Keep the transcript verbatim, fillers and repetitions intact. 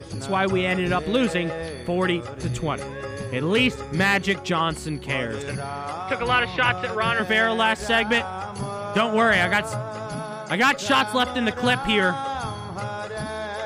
That's why we ended up losing forty to twenty. At least Magic Johnson cares. Took a lot of shots at Ron Rivera last segment. Don't worry, I got I got shots left in the clip here.